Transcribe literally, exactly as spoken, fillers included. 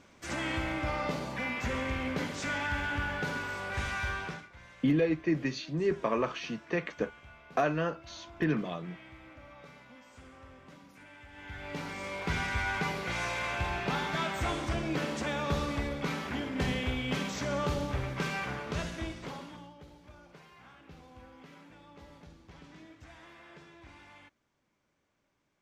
Il a été dessiné par l'architecte Alain Spillmann.